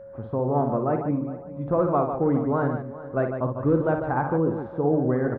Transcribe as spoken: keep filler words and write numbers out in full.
for so long. But like you, you talked about Corey Glenn, like a good left tackle is so rare to